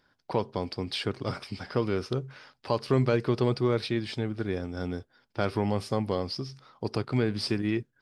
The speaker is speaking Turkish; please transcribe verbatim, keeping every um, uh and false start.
Kot pantolon, tişörtle aklında kalıyorsa patron belki otomatik olarak şeyi düşünebilir yani hani performanstan bağımsız o takım elbiseliği